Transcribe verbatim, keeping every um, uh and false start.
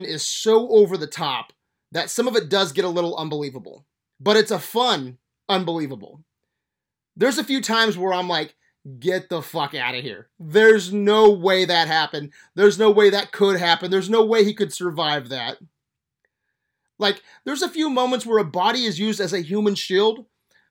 is so over the top that some of it does get a little unbelievable. But it's a fun unbelievable. There's a few times where I'm like, get the fuck out of here. There's no way that happened. There's no way that could happen. There's no way he could survive that. Like, there's a few moments where a body is used as a human shield,